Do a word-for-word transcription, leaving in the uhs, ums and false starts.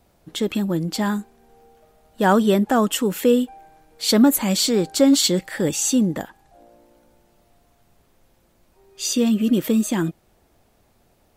这篇文章，谣言到处飞，什么才是真实可信的？先与你分享